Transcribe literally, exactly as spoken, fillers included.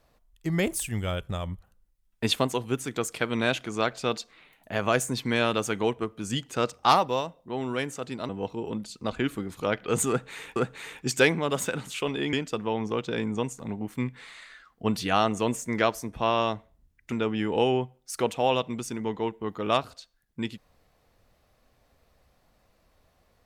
im Mainstream gehalten haben. Ich fand's auch witzig, dass Kevin Nash gesagt hat, er weiß nicht mehr, dass er Goldberg besiegt hat, aber Roman Reigns hat ihn eine Woche und nach Hilfe gefragt. Also ich denke mal, dass er das schon irgendwie erwähnt hat. Warum sollte er ihn sonst anrufen? Und ja, ansonsten gab es ein paar in der W O. Scott Hall hat ein bisschen über Goldberg gelacht. Nikki